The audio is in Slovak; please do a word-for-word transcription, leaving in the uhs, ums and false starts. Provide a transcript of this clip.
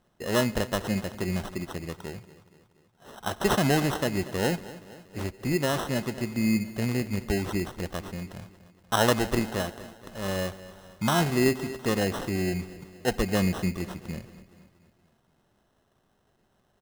len pre pacienta, ktorý má štyridsať rokov. A čo sa môže stať je to, že ty vlastne ako keby ten liek nepoužiješ pre pacienta. Alebo príklad, e, máš lieky, ktoré sú opäť veľmi simplicitné.